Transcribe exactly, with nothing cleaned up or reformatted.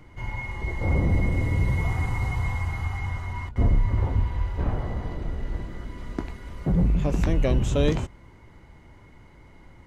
I think I'm safe.